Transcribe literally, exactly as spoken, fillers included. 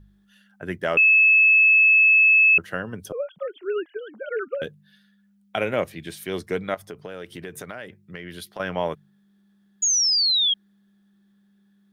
I think that would term until he starts really feeling better. But I don't know if he just feels good enough to play like he did tonight. Maybe just play him all.